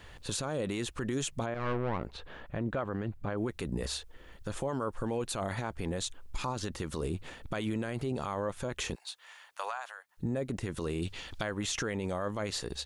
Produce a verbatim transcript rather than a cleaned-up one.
Society is produced by our wants, and government by wickedness. The former promotes our happiness positively by uniting our affections, the latter negatively by restraining our vices.